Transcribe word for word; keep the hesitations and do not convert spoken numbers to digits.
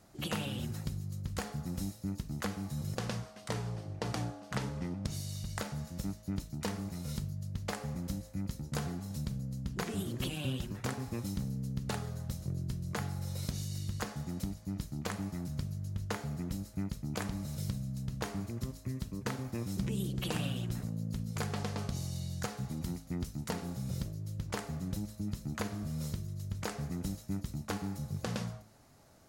Game. The game. The game.